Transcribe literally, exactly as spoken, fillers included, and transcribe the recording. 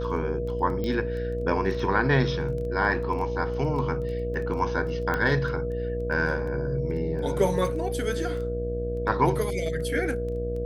trois mille, ben on est sur la neige. Là, elle commence à fondre, elle commence à disparaître. Euh, mais euh... Encore maintenant, tu veux dire? Pardon? Encore à l'heure actuelle?